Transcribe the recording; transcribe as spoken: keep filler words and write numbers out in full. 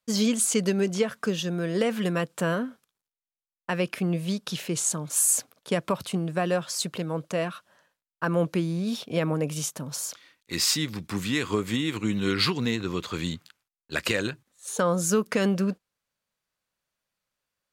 Gilles, c'est de me dire que je me lève le matin avec une vie qui fait sens, qui apporte une valeur supplémentaire à mon pays et à mon existence. Et si vous pouviez revivre une journée de votre vie, laquelle ? Sans aucun doute,